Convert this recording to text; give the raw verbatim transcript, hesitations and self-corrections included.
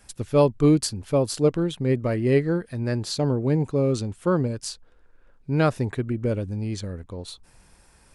The felt boots and felt slippers made by Jaeger, and then summer wind clothes and fur mitts. Nothing could be better than these articles.